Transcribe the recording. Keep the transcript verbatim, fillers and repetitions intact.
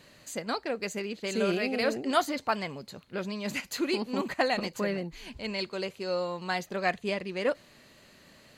¿no? Creo que se dice en sí. los recreos, no se expanden mucho. Los niños de Achuri nunca la han hecho en, en el colegio Maestro García Rivero.